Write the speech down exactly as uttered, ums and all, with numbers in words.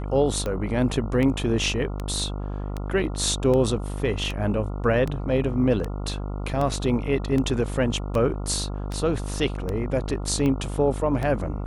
also began to bring to the ships great stores of fish and of bread made of millet, casting it into the French boats so thickly that it seemed to fall from heaven.